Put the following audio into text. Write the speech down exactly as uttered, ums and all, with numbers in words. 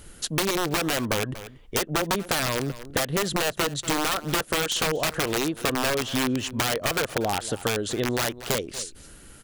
being remembered, it will be found that his methods do not differ so utterly from those used by other philosophers in like case.